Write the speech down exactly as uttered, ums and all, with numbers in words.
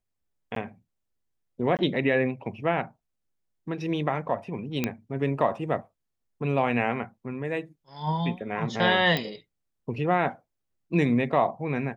อ่ะหรือว่าอีกไอเดียหนึ่งผมคิดว่ามันจะมีบางเกาะที่ผมได้ยินอ่ะมันเป็นเกาะที่แบบมันลอยน้ำอ่ะมันไม่ได้อ๋อติดกับน้ำอ่าใช่ผมคิดว่าหนึ่งในเกาะพวกนั้นอ่ะ